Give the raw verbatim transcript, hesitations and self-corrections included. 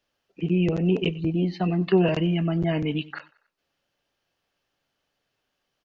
miliyoni ebyiri z'amadolari y'Amanyamerika